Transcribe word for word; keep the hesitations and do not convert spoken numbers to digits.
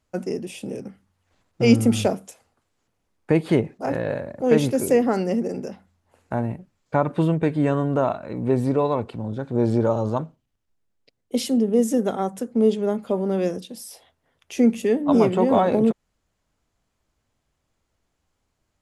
diye düşünüyorum. Eğitim Hmm. şart. Peki, Bak e, o peki işte Seyhan Nehri'nde. hani karpuzun peki yanında veziri olarak kim olacak? Veziri Azam. E şimdi vezir de artık mecburen kavuna vereceğiz. Çünkü Ama niye çok biliyor musun? ay Onu çok